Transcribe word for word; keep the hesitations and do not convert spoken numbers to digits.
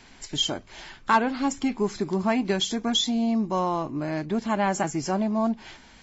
شد. قرار هست که گفتگوهایی داشته باشیم با دو تن از عزیزانمون